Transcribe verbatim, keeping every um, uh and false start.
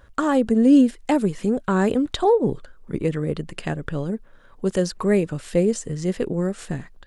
"I believe everything I am told," reiterated the Caterpillar, with as grave a face as if it were a fact.